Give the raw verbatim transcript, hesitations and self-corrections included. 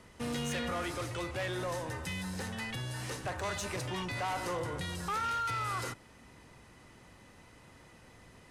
Se provi col coltello, t'accorgi che è spuntato. Ah!